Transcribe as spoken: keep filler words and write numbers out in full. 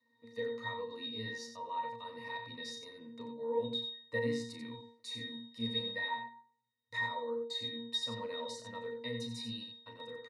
there probably is a lot of unhappiness in the world that is due to giving that power to someone else, another entity, another